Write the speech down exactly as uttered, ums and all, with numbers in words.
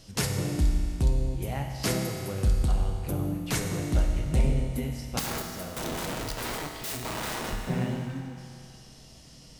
Yeah, so we're all going through it, but you made it this far, so friends.